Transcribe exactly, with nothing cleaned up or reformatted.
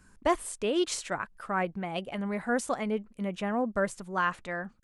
Beth's stage struck, cried Meg, and the rehearsal ended in a general burst of laughter.